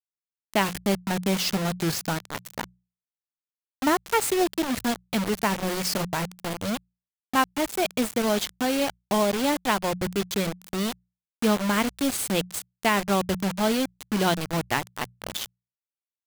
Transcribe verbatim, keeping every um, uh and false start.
در خدمت شما دوستان هستم. مبحثی که میخوایم امروز در موردش صحبت کنیم مبحث ازدواج‌های عاری از روابط جنسی یا مرگ سکس در رابطه‌های طولانی مدت هستش.